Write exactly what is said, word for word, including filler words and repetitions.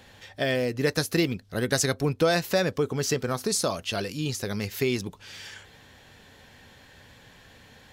eh, diretta streaming radioclassica punto effe emme, e poi come sempre i nostri social Instagram e Facebook.